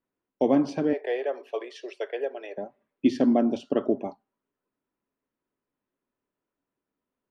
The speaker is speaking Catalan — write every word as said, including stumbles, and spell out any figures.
O van saber que érem feliços d'aquella manera i se'n van despreocupar.